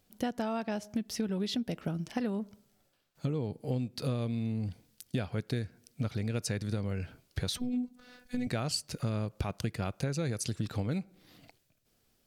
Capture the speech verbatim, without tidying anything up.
Der Dauergast mit psychologischem Background. Hallo. Hallo und ähm, ja, heute nach längerer Zeit wieder mal per Zoom einen Gast, äh, Patrick Ratheiser. Herzlich willkommen.